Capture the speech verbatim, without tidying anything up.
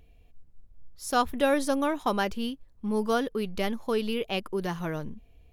ছফদৰজঙৰ সমাধি মোগল উদ্যান শৈলীৰ এক উদাহৰণ।